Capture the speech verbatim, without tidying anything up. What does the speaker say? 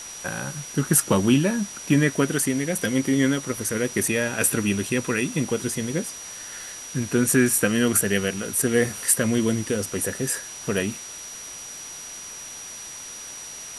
ah, creo que es Coahuila, tiene Cuatro Ciénegas, también tenía una profesora que hacía astrobiología por ahí, en Cuatro Ciénegas. Entonces también me gustaría verlo. Se ve que está muy bonito los paisajes por ahí.